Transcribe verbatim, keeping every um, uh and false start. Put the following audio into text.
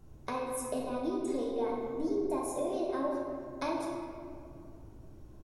Als Energieträger dient das Öl auch als